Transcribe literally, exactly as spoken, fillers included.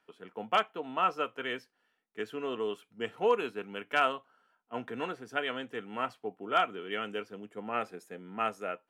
Pues el compacto Mazda tres, que es uno de los mejores del mercado, aunque no necesariamente el más popular, debería venderse mucho más este Mazda